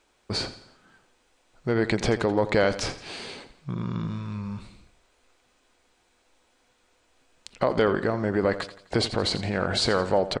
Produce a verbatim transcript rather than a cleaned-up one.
Maybe we can take a look at, um, oh, there we go, maybe like this person here, Sarah Volter.